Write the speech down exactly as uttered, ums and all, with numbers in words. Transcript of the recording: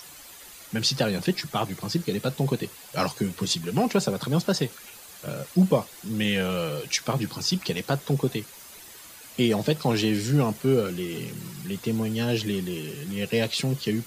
Même si t'as rien fait, tu pars du principe qu'elle est pas de ton côté. Alors que possiblement, tu vois, ça va très bien se passer. Euh, ou pas. Mais euh, tu pars du principe qu'elle est pas de ton côté. Et en fait, quand j'ai vu un peu les, les témoignages, les, les, les réactions qu'il y a eu